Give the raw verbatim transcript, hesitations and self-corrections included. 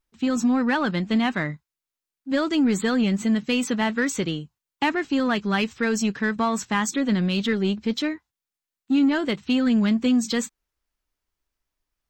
feels more relevant than ever. Building resilience in the face of adversity. Ever feel like life throws you curveballs faster than a major league pitcher? You know that feeling when things just